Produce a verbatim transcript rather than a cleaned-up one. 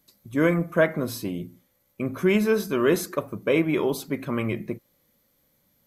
during pregnancy increases the risk of the baby also becoming addicted.